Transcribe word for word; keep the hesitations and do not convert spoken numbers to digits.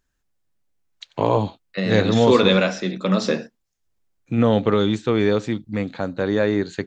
Oh, en el sur de hermoso. Brasil, ¿conoces? No, pero he visto videos y me encantaría ir. Sé